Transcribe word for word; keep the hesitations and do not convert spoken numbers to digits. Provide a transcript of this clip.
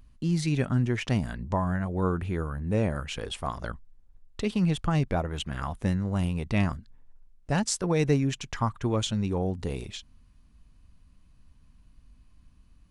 easy to understand, barring a word here and there," says Father, taking his pipe out of his mouth and laying it down. "That's the way they used to talk to us in the old days."